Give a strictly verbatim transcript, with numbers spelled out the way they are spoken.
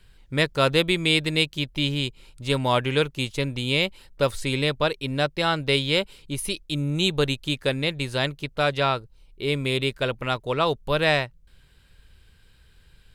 में कदें बी मेद नेईं कीती ही जे माड्यूलर किचन दियें तफसीलें पर इन्ना ध्यान देइयै इस्सी इन्नी बरीकी कन्नै डिजाइन कीता जाग। एह् मेरी कल्पना कोला उप्पर ऐ!